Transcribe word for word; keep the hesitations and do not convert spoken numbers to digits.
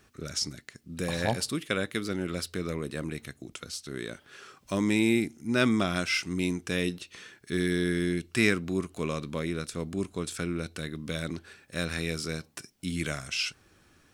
lesznek. De Aha. ezt úgy kell elképzelni, hogy lesz például egy emlékek útvesztője, ami nem más, mint egy ö, térburkolatba, illetve a burkolt felületekben elhelyezett írás.